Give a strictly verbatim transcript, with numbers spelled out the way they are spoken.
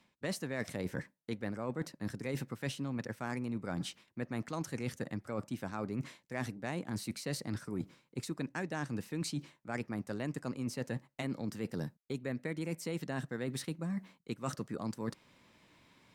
Beste werkgever, ik ben Robert, een gedreven professional met ervaring in uw branche. Met mijn klantgerichte en proactieve houding draag ik bij aan succes en groei. Ik zoek een uitdagende functie waar ik mijn talenten kan inzetten en ontwikkelen. Ik ben per direct zeven dagen per week beschikbaar. Ik wacht op uw antwoord.